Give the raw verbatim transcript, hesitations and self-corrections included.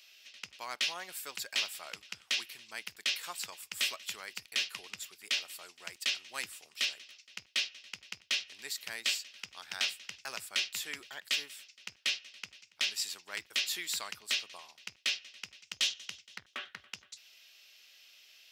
By applying a filter L F O, we can make the cutoff fluctuate in accordance with the L F O rate and waveform shape. In this case, I have L F O two active, and this is a rate of two cycles per bar.